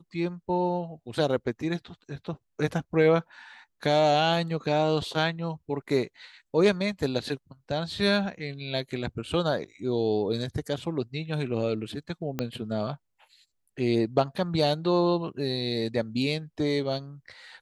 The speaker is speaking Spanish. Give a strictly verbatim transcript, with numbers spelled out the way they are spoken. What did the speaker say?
tiempo, o sea, repetir estos, estos, estas pruebas cada año, cada dos años, porque obviamente la circunstancia en la que las personas, o en este caso los niños y los adolescentes, como mencionaba, eh, van cambiando eh, de ambiente, van,